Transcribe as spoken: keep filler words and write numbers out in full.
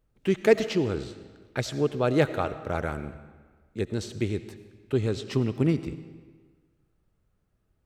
تُہۍ کتہِ چھِو حض؟ اَسہِ ووت واریاہ کال پراران ییٚتنس بِہِتھ تُہۍ حض چھِو نہٕ کُنی تہِ۔